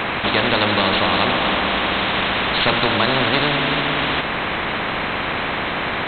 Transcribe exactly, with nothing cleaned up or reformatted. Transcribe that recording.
Kemudian dalam bahasa Arab, satu manzil